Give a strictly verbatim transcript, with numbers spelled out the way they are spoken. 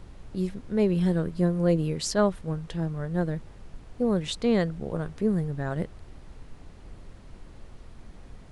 You've maybe had a young lady yourself one time or another. You'll understand what I'm feeling about it.